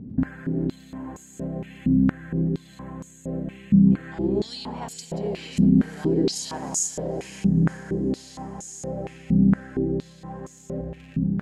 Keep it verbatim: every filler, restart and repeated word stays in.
All you have to do is let the water settle.